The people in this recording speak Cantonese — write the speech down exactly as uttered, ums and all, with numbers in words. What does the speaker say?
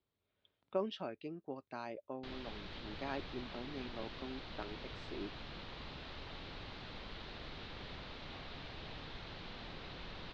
剛才經過大澳龍田街見到你老公等的士